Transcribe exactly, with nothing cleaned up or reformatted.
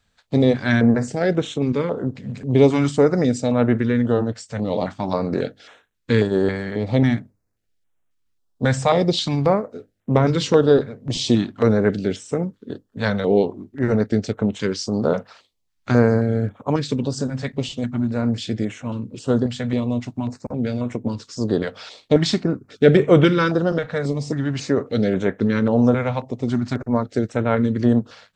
Hani e, mesai dışında biraz önce söyledim ya insanlar birbirlerini görmek istemiyorlar falan diye. E, hani mesai dışında bence şöyle bir şey önerebilirsin. Yani o yönettiğin takım içerisinde. Ee, ama işte bu da senin tek başına yapabileceğin bir şey değil. Şu an söylediğim şey bir yandan çok mantıklı ama bir yandan çok mantıksız geliyor. Ya bir şekilde ya bir ödüllendirme mekanizması gibi bir şey önerecektim. Yani onlara rahatlatıcı bir takım aktiviteler ne bileyim